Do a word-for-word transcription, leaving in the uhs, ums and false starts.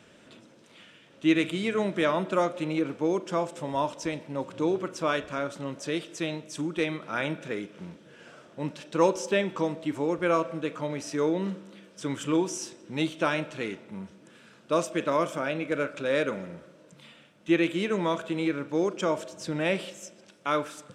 Die Regierung beantragt in ihrer Botschaft vom achtzehnten Oktober zweitausendsechzehn zudem Eintreten. Und trotzdem kommt die vorberatende Kommission zum Schluss nicht eintreten. Das bedarf einiger Erklärungen. Die Regierung macht in ihrer Botschaft zunächst auf